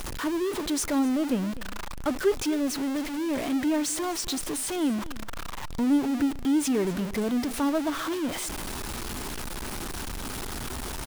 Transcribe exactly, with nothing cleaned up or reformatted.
How will we just go on living a good deal as we live here and be ourselves just the same? Only it will be easier to be good and to follow the highest.